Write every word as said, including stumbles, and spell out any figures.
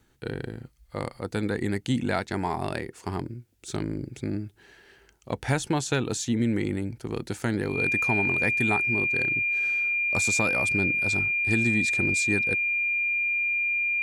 Øh, og, og den der energi lærte jeg meget af fra ham, som sådan at passe mig selv og sige min mening, du ved, det fandt jeg ud af, det kommer man rigtig langt med derinde. Og så sad jeg også med, altså heldigvis kan man sige, at, at